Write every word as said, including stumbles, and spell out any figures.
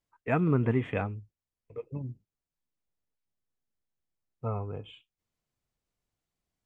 يا عم مندليف يا عم. اه ماشي.